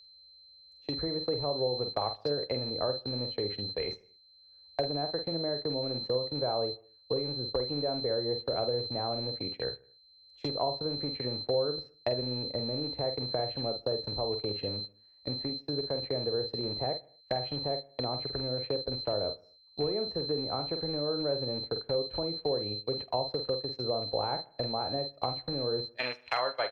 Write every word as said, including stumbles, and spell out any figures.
She previously held roles at Boxer and in the arts administration space. As an African-American woman in Silicon Valley, Williams is breaking down barriers for others now and in the future. She's also been featured in Forbes, Ebony, and many tech and fashion websites and publications, and speaks to the country on diversity in tech, fashion tech, and entrepreneurship and startups. Williams has been the entrepreneur in residence for Code twenty forty, which also focuses on Black and Latinx entrepreneurs and is powered by